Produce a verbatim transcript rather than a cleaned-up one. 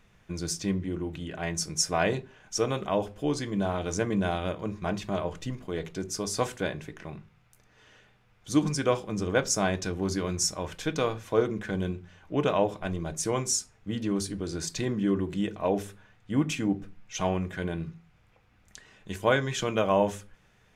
in Systembiologie eins und zwei, sondern auch Proseminare, Seminare und manchmal auch Teamprojekte zur Softwareentwicklung. Besuchen Sie doch unsere Webseite, wo Sie uns auf Twitter folgen können oder auch Animationsvideos über Systembiologie auf YouTube schauen können. Ich freue mich schon darauf,